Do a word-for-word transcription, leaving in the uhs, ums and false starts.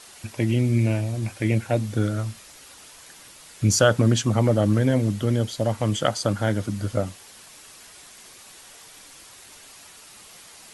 محتاجين محتاجين حد. من ساعة ما مشي محمد عبد المنعم والدنيا بصراحة مش أحسن حاجة في الدفاع.